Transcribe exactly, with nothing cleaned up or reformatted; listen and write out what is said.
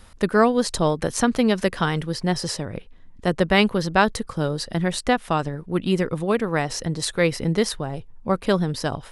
The girl was told that something of the kind was necessary, that the bank was about to close and her stepfather would either avoid arrest and disgrace in this way or kill himself.